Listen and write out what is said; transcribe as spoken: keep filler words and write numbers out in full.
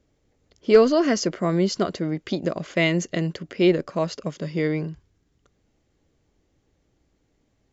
he also has to promise not to repeat the offence and to pay the cost of the hearing